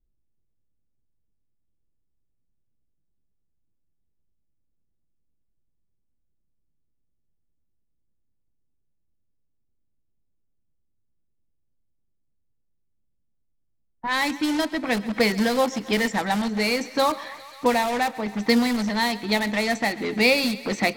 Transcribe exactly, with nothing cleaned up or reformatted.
Ay, sí, no te preocupes. Luego, si quieres, hablamos de esto. Por ahora, pues estoy muy emocionada de que ya me traigas al bebé y pues aquí